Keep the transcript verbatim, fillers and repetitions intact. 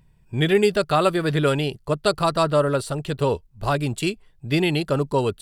నిర్ణీత కాలవ్యవధిలోని కొత్త ఖాతాదారుల సంఖ్యతో భాగించి దీనిని కనుక్కోవచ్చు.